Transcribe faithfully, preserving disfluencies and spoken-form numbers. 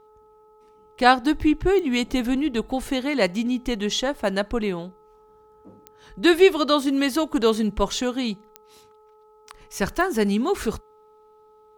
car depuis peu il lui était venu de conférer la dignité de chef à Napoléon, de vivre dans une maison que dans une porcherie. Certains animaux furent